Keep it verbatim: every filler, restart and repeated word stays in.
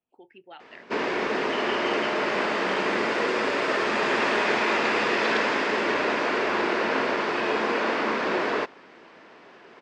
cool people out there.